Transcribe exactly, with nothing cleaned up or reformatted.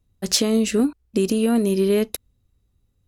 Akyenju ririyo nirireetwa